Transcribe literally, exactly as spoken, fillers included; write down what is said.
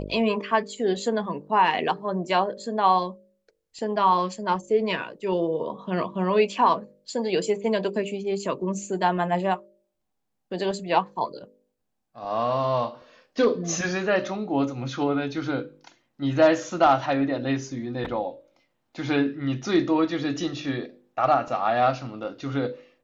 因为它确实升得很快，然后你只要升到升到升到 senior 就很很容易跳，甚至有些 senior 都可以去一些小公司当 manager， 所以这个是比较好的。哦，就嗯其实在中国怎么说呢？就是你在四大，它有点类似于那种，就是你最多就是进去打打杂呀什么的，就是